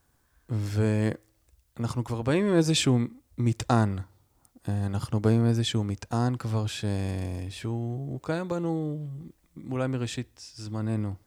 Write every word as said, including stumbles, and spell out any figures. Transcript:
ואנחנו כבר באים עם איזשהו מטען. אנחנו באים עם איזשהו מטען כבר ש... שהוא קיים בנו אולי מראשית זמננו.